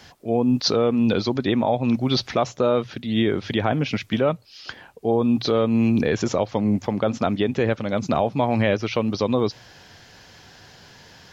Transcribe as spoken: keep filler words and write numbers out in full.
und ähm, somit eben auch ein gutes Pflaster für die für die heimischen Spieler. Und ähm, es ist auch vom vom ganzen Ambiente her, von der ganzen Aufmachung her, ist es schon ein besonderes